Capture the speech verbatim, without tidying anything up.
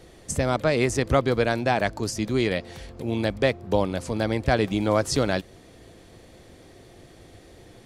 sistema paese proprio per andare a costituire un backbone fondamentale di innovazione